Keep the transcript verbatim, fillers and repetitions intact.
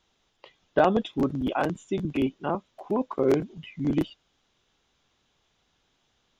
Damit wurden die einstigen Gegner Kurköln und Jülich